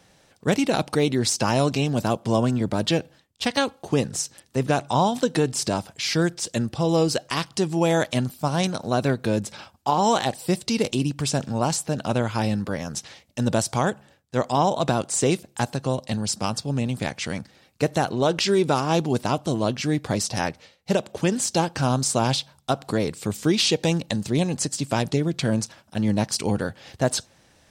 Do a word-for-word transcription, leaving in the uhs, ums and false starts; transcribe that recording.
Ready to upgrade your style game without blowing your budget? Check out Quince. They've got all the good stuff, shirts and polos, activewear, and fine leather goods, all at fifty to eighty percent less than other high-end brands. And the best part? They're all about safe, ethical, and responsible manufacturing. Get that luxury vibe without the luxury price tag. Hit up quince.com slash upgrade for free shipping and three sixty-five day returns on your next order. That's